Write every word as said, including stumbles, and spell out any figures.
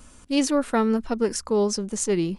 These were from the public schools of the city.